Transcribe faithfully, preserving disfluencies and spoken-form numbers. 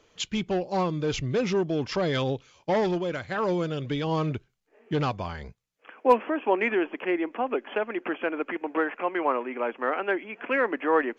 people on this miserable trail all the way to heroin and beyond, you're not buying. Well, first of all, neither is the Canadian public. seventy percent of the people in British Columbia want to legalize marijuana, and the clear majority of